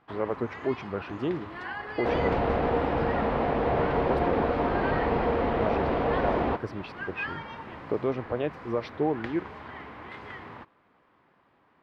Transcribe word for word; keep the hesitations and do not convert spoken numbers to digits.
Зарабатывать очень большие деньги. Очень большие. Просто космически большие. То должен понять, за что мир